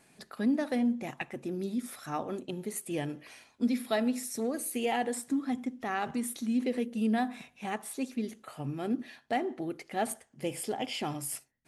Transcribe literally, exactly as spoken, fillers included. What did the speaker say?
Gründerin der Akademie Frauen investieren. Und ich freue mich so sehr, dass du heute da bist, liebe Regina. Herzlich willkommen beim Podcast Wechsel als Chance.